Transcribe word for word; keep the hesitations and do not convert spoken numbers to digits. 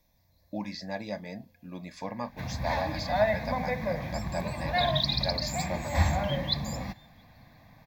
Originàriament, l'uniforme constava de samarreta blanca, pantaló negre i calçots de matí.